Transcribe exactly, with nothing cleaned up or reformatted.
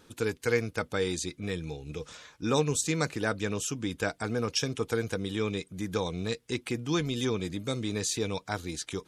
oltre trenta paesi nel mondo. L'ONU stima che le abbiano subita almeno centotrenta milioni di donne e che due milioni di bambine siano a rischio